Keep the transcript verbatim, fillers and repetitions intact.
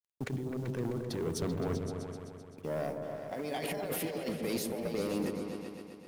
It could be one that they look to at some point. Yeah, I mean, I kind of feel like baseball banning the